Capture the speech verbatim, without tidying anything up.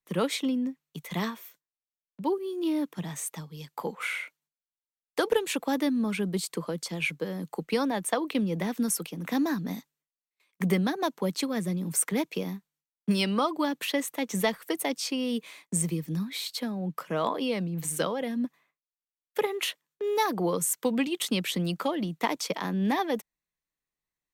roślin i traw bujnie porastał je kurz. Dobrym przykładem może być tu chociażby kupiona całkiem niedawno sukienka mamy. Gdy mama płaciła za nią w sklepie, nie mogła przestać zachwycać się jej zwiewnością, krojem i wzorem. Wręcz na głos, publicznie przy Nikoli, tacie, a nawet